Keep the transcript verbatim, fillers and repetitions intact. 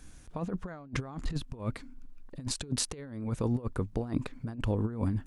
Father Brown dropped his book and stood staring with a look of blank mental ruin.